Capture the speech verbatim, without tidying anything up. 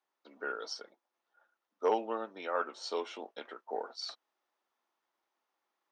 Embarrassing. Go learn the art of social intercourse.